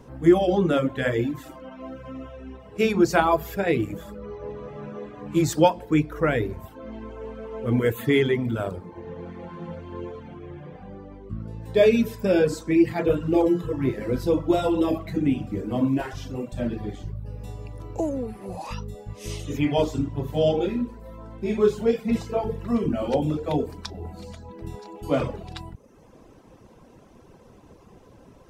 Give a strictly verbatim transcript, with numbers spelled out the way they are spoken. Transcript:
We all know Dave. He was our fave. He's what we crave when we're feeling low. Dave Thursby had a long career as a well-loved comedian on national television. Oh. If he wasn't performing, he was with his dog Bruno on the golf course. Well,